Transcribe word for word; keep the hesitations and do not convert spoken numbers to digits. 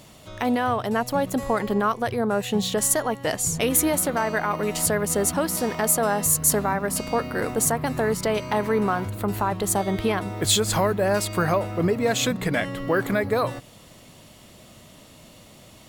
I know, and that's why it's important to not let your emotions just sit like this. A C S Survivor Outreach Services hosts an S O S Survivor Support Group the second Thursday every month from five to seven p m It's just hard to ask for help, but maybe I should connect. Where can I go?